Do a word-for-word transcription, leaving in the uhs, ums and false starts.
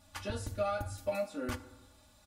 Just got sponsored.